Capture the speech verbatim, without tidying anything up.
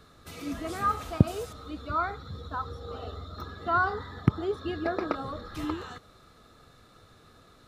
In general say with your socks stay. So, please give your hello, please.